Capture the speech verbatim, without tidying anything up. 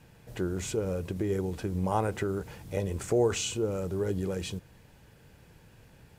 Uh, to be able to monitor and enforce uh, the regulations.